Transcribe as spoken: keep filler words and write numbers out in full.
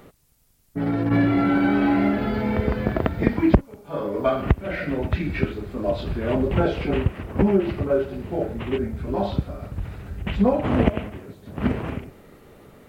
If we took a poll among professional teachers of philosophy on the question, who is the most important living philosopher, it's not very obvious to me